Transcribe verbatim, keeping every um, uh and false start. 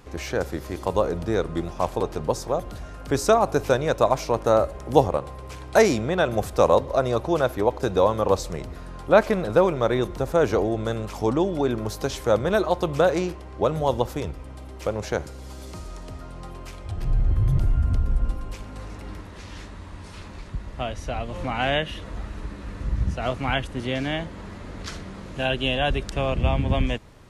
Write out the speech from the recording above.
الشافي في قضاء الدير بمحافظة البصرة في الساعة الثانية عشرة ظهرا، أي من المفترض أن يكون في وقت الدوام الرسمي، لكن ذوي المريض تفاجؤوا من خلو المستشفى من الأطباء والموظفين. فنشاهد. هاي الساعة اثنعش الساعة اثنعش تجينا، لا لقينا لا دكتور لا مضمد.